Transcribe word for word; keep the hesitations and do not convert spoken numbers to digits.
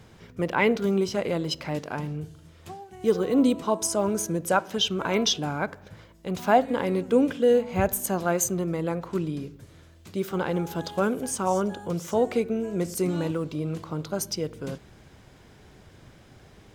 mit eindringlicher Ehrlichkeit ein. Ihre Indie-Pop-Songs mit sapfischem Einschlag entfalten eine dunkle, herzzerreißende Melancholie, die von einem verträumten Sound und folkigen Mitsingmelodien kontrastiert wird.